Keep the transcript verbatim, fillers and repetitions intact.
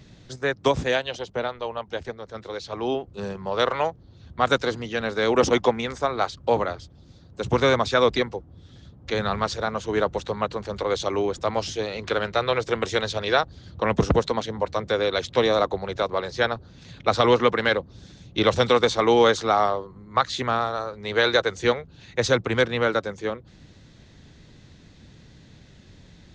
de doce años esperando una ampliación de un centro de salud eh, moderno, más de tres millones de euros. Hoy comienzan las obras, después de demasiado tiempo que en Almássera no se hubiera puesto en marcha un centro de salud. Estamos eh, incrementando nuestra inversión en sanidad con el presupuesto más importante de la historia de la Comunidad Valenciana. La salud es lo primero y los centros de salud es la máxima nivel de atención, es el primer nivel de atención.